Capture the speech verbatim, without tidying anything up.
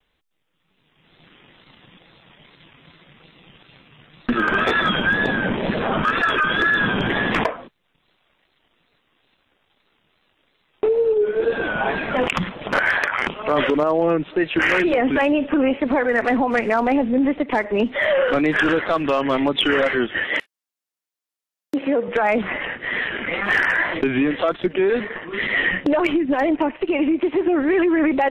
nine one one, state your name. Yes, I need police department at my home right now. My husband just attacked me. I need you to calm down, ma'am. What's your address? Field Drive. Is he intoxicated? No, he's not intoxicated. He just has a really, really bad